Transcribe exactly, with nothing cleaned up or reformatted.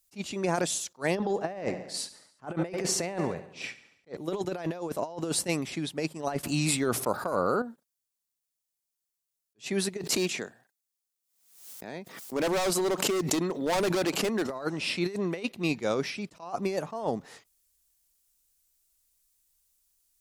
teaching me how to scramble eggs, how to make a sandwich. Okay, little did I know with all those things, she was making life easier for her. She was a good teacher. Okay? Whenever I was a little kid, didn't want to go to kindergarten, she didn't make me go. She taught me at home.